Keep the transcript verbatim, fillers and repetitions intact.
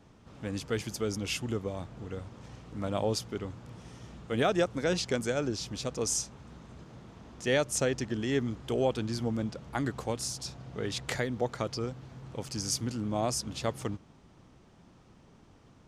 wenn ich beispielsweise in der Schule war oder in meiner Ausbildung. Und ja, die hatten recht, ganz ehrlich. Mich hat das derzeitige Leben dort in diesem Moment angekotzt, weil ich keinen Bock hatte auf dieses Mittelmaß. Und ich habe von